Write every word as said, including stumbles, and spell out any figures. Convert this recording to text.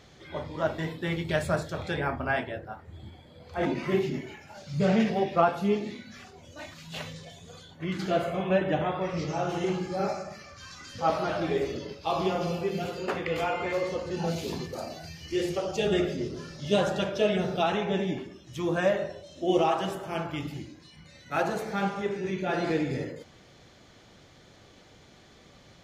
और पूरा देखते हैं कि कैसा स्ट्रक्चर यहाँ बनाया गया था। आइए देखिए, यही वो प्राचीन बीच का स्तंभ है जहाँ पर निहाल देवी का स्थापना की गई थी। अब यह मंदिर नष्ट होने के कगार पे और सब चीज नष्ट हो चुका है। ये स्ट्रक्चर देखिए, यह स्ट्रक्चर, यह कारीगरी जो है वो राजस्थान की थी, राजस्थान की पूरी कारीगरी है।